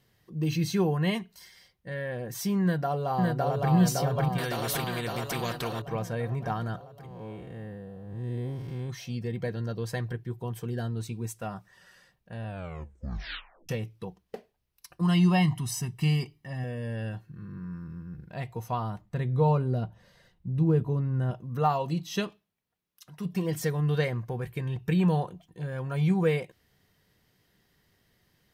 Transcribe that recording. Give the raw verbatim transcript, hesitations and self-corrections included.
decisione eh, sin dalla, dalla primissima partita di questo duemilaventiquattro contro la Salernitana. Eh, uscite, ripeto, è andato sempre più consolidandosi questa eh, concetto. Una Juventus che eh, mh, ecco fa tre gol, due con Vlahovic, tutti nel secondo tempo, perché nel primo eh, una Juve